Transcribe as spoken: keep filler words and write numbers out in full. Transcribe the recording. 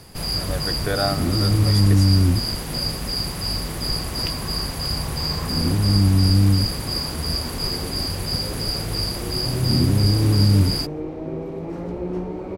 En efecto eran los muisques.